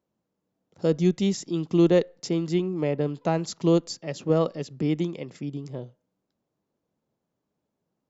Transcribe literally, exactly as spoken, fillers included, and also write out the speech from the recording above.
her duties included changing Madam Tan's clothes as well as bathing and feeding her